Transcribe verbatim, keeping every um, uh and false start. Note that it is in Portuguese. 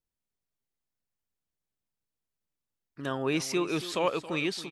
Não, esse eu, eu só eu conheço